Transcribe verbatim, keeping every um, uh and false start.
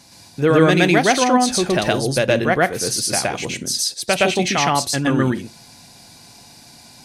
There are, there are many, many restaurants, hotels, bed and breakfast establishments, specialty shops, and marine.